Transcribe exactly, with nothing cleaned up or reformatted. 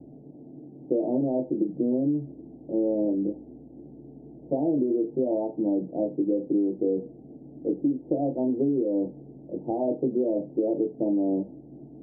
So I'm going to have to begin and try and do this, see how often I have to go through with this. But keep track on video of how I progress throughout the summer